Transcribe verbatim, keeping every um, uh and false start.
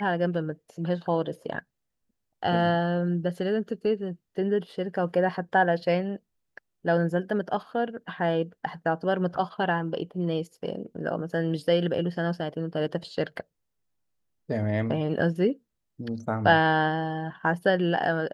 على جنب، ما تسيبهاش خالص يعني. أم بس لازم تبتدي تنزل في شركة وكده، حتى علشان لو نزلت متأخر هيبقى هتعتبر متأخر عن بقية الناس، فاهم؟ لو مثلا مش زي اللي بقاله سنة وسنتين وتلاتة في الشركة. تمام. فاهم قصدي؟ فاهمك. فحاسة لا،